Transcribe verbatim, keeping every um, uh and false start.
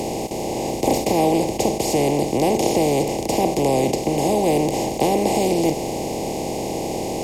Porthcawl twpsyn naill lle tabloid yn Nhywyn am heilyn